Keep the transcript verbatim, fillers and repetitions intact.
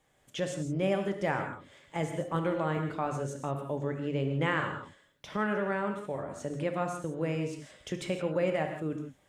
just nailed it down as the underlying causes of overeating. Now, turn it around for us and give us the ways to take away that food